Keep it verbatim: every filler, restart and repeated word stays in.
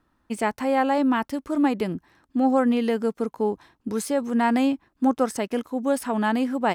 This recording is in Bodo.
जाथायालाय माथो फोरमायदों महरनि लोगोफोरखौ बुसे बुनानै मटर साइखेलखौबो सावनानै होबाय.